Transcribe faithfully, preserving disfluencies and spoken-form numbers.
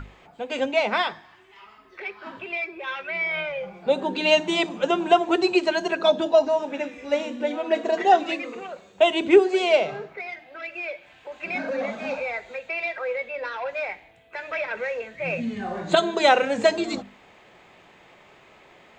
nang kay khangge ha kai ku kilen yame noi ku kilen di adum lam khudi ki chala da kau thu kau thu bi lei lei bam lei tra da ji hey refugee noi gi ku kilen oi ra di mai tai len oi ra di lao ne sang ba ya ra yin se sang ba ya ra sang gi